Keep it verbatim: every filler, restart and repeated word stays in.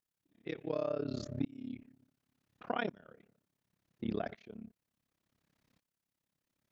it was the primary election